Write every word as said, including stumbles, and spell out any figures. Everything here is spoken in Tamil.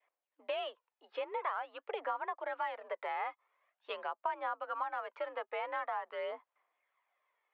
டேய், என்னடா இப்படி கவனக்குறைவா இருந்துட்ட? எங்க அப்பா ஞாபகமா நான் வச்சிருந்த பேனாடா அது.